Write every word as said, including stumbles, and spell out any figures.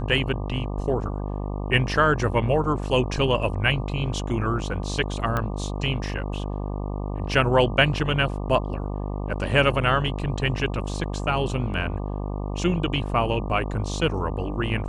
David D. Porter, in charge of a mortar flotilla of nineteen schooners and six armed steamships, and General Benjamin F. Butler, at the head of an Army contingent of six thousand men, soon to be followed by considerable reinforcements.